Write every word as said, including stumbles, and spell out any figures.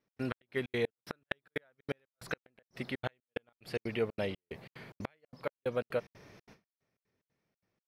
भाई के लिए रोशन भाई के अभी मेरे पास कमेंट आई थी कि भाई मेरे नाम से वीडियो बनाइए। भाई आपका वीडियो बनकर